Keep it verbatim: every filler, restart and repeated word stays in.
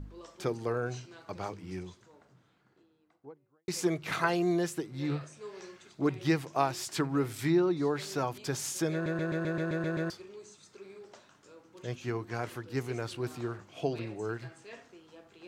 to learn about you. What grace and kindness that you would give us to reveal yourself to sinners. Thank you, oh God, for giving us with your holy word.